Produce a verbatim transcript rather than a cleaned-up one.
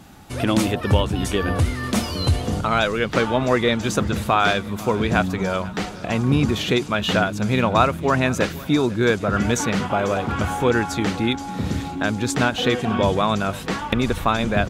You can only hit the balls that you're given. All right, we're gonna play one more game, just up to five before we have to go. I need to shape my shots. I'm hitting a lot of forehands that feel good but are missing by like a foot or two deep. I'm just not shaping the ball well enough. I need to find that